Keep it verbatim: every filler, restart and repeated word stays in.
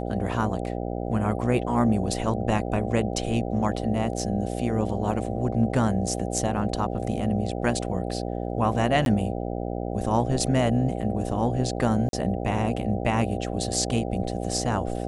under Halleck, when our great army was held back by red tape, martinets, and the fear of a lot of wooden guns that sat on top of the enemy's breastworks, while that enemy, with all his men and with all his guns and bag and baggage, was escaping to the south.